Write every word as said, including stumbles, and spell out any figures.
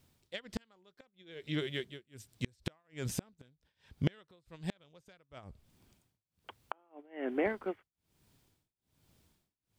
Every time I look up, you, you, you, you, you're, you're starring in something. Miracles from Heaven. What's that about? Oh, man, Miracles.